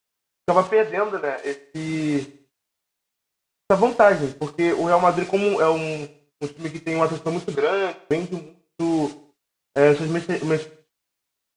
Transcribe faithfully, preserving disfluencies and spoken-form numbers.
acaba perdendo, né, esse, essa vantagem, porque o Real Madrid, como é um, um time que tem uma atenção muito grande, vende muito é, suas,